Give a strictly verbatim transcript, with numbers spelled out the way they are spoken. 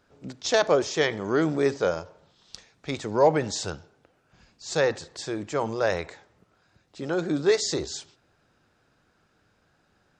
The chap I was sharing a room with, uh, Peter Robinson, said to John Legg, "Do you know who this is?"